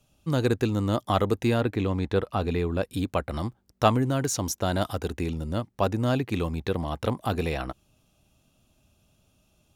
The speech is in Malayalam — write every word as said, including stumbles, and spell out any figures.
നഗരത്തിൽ നിന്ന് അറുപത്തിയാറ് കിലോമീറ്റർ അകലെയുള്ള ഈ പട്ടണം തമിഴ്നാട് സംസ്ഥാന അതിർത്തിയിൽ നിന്ന് പതിനാല് കിലോമീറ്റർ മാത്രം അകലെയാണ്.